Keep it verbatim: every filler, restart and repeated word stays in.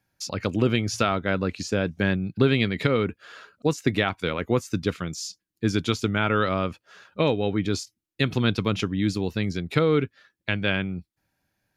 like a living style guide, like you said, Ben, living in the code. What's the gap there? Like, what's the difference? Is it just a matter of, oh, well, we just implement a bunch of reusable things in code and then